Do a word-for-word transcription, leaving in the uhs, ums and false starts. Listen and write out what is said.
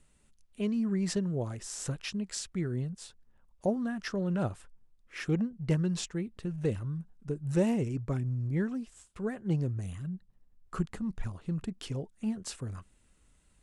any reason why such an experience, all natural enough, shouldn't demonstrate to them that they, by merely threatening a man, could compel him to kill ants for them.